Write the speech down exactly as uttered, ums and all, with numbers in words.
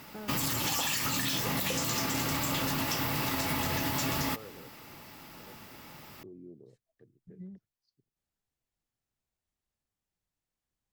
そういうのはやっぱり、ね。